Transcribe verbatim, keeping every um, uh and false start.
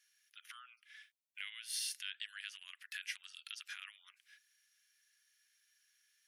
that Vern knows that Imri has a lot of potential as a, as a Padawan.